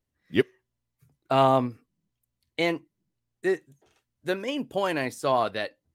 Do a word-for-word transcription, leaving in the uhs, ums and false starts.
Yep. Um, and it, the main point I saw that